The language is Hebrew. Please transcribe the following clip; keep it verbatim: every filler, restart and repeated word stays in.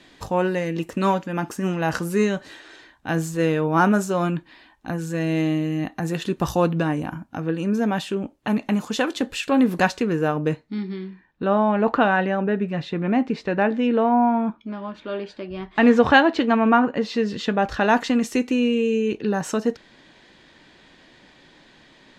יכול לקנות ומקסימום להחזיר, אז, או אמזון, אז, אז יש לי פחות בעיה. אבל אם זה משהו, אני, אני חושבת שפשוט לא נפגשתי בזה הרבה. Mm-hmm. לא, לא קרה לי הרבה בגלל שבאמת השתדלתי לא... מראש לא להשתגע. אני זוכרת שגם אמר, ש, שבהתחלה כשניסיתי לעשות את...